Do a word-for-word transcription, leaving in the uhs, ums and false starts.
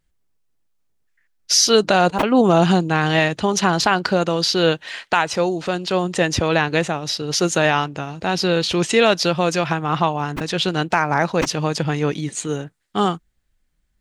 是的，它入门很难诶，通常上课都是打球五分钟，捡球两个小时，是这样的。但是熟悉了之后就还蛮好玩的，就是能打来回之后就很有意思。嗯。